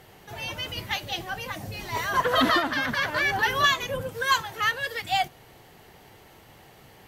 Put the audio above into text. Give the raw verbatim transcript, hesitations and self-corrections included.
พี่ไม่มีใครเก่งเท่าพี่ทัชชี่แล้วไม่ว่าในทุกๆเรื่องนะคะไม่ว่าจะเป็นเอ็น